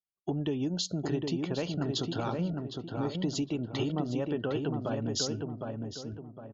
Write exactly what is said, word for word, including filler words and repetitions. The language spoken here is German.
Um der jüngsten Kritik um der jüngsten Rechnung, Kritik zu tragen, Rechnung zu tragen, möchte sie dem Thema mehr Bedeutung beimessen.